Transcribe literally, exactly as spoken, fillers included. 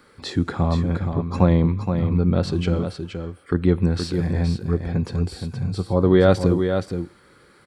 to come to and come proclaim, proclaim the message of, message of forgiveness, forgiveness and, and repentance. repentance. And so, Father, we ask Father, that we ask that